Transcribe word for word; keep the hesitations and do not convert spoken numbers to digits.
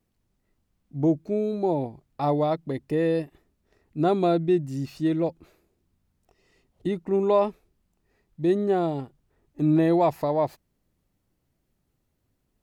Bokung mo awa kpeke nama be di fie lɔ́. Iklum lɔ́ be nya nne wafa wafa